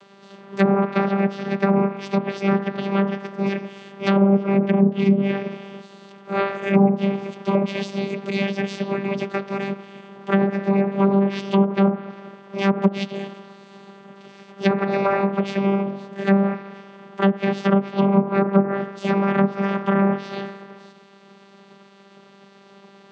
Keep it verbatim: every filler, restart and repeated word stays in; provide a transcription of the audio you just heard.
Я понимаю, почему профессор Флоу выбрала тему разнообразия.